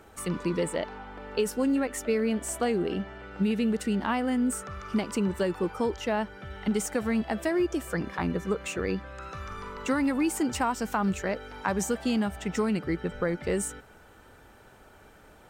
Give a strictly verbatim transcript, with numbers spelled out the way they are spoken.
Simply Visit. It's one you experience slowly, moving between islands, connecting with local culture, and discovering a very different kind of luxury. During a recent Charter fam trip, I was lucky enough to join a group of brokers